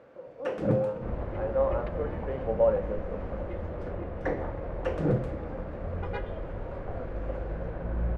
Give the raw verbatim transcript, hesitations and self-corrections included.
I know, I'm currently playing Mobile Legends.